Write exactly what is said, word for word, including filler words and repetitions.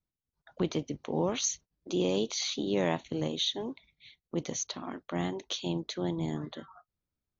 With the divorce, the eight-year affiliation with the Star brand came to an end.